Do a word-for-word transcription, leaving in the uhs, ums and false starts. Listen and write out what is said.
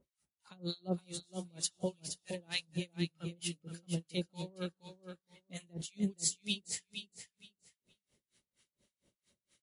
I love you so much, Holy Spirit. I give you permission to come and take over, and that you would speak, speak, speak,